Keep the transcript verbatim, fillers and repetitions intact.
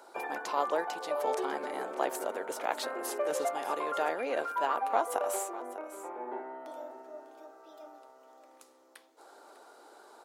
with my toddler teaching full-time and life's other distractions. This is my audio diary of that process.